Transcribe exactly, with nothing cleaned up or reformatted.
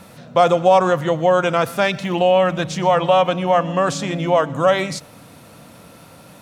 by the water of your word. And I thank you, Lord, that you are love and you are mercy and you are grace.